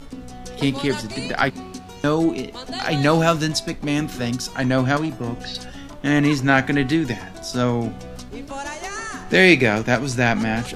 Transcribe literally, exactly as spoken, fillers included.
Can't care if it's I know it, I know how Vince McMahon thinks. I know how he books, and he's not going to do that. So there you go. That was that match.